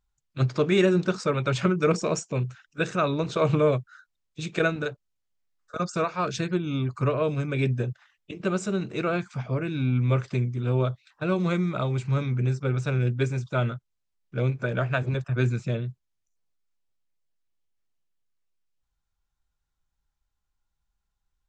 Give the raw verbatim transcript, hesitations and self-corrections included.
ما انت طبيعي لازم تخسر، ما انت مش عامل دراسه اصلا، تدخل على الله ان شاء الله، مفيش الكلام ده. فانا بصراحه شايف القراءه مهمه جدا. انت مثلا ايه رايك في حوار الماركتنج، اللي هو هل هو مهم او مش مهم بالنسبه مثلا للبيزنس بتاعنا، لو انت لو احنا عايزين نفتح بيزنس يعني؟